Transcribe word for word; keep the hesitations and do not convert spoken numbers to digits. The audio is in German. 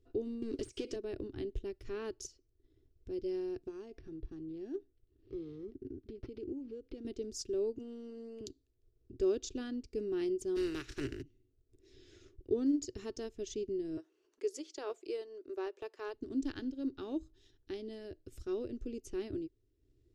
um, es geht dabei um ein Plakat bei der Wahlkampagne. Mhm. Die C D U wirbt ja mit dem Slogan Deutschland gemeinsam machen und hat da verschiedene Gesichter auf ihren Wahlplakaten, unter anderem auch eine Frau in Polizeiuniform.